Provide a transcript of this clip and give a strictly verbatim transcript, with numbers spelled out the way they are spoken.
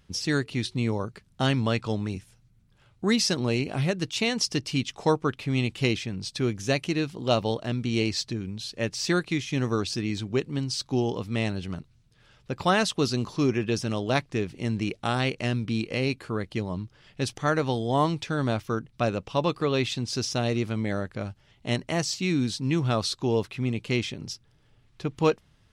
In Syracuse, New York, I'm Michael Meath. Recently, I had the chance to teach corporate communications to executive-level M B A students at Syracuse University's Whitman School of Management. The class was included as an elective in the I M B A curriculum as part of a long-term effort by the Public Relations Society of America and S U's Newhouse School of Communications to put